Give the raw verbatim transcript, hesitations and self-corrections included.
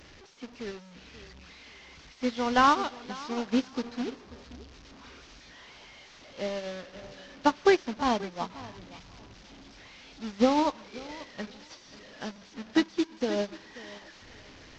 c'est que ces gens-là, ils sont risque tout. Euh, parfois, ils ne sont pas adroits. Ils ont une petite... Euh,